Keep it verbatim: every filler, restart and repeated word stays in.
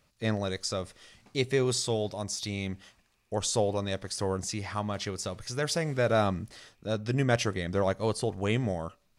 analytics of if it was sold on Steam or sold on the Epic Store and see how much it would sell. Because they're saying that um the, the new Metro game, they're like, oh, it sold way more